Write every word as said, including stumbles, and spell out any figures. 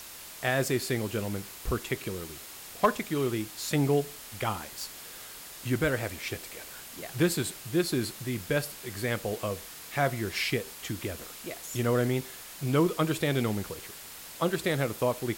as a single gentleman, particularly, particularly single guys, you better have your shit together. Yeah. This is this is the best example of have your shit together. Yes. You know what I mean? Know, understand the nomenclature. Understand how to thoughtfully